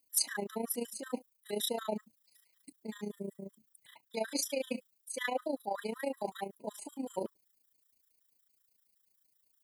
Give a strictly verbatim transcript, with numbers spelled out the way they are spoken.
采农时尚很像嗯有一些家务活，因为我们我父母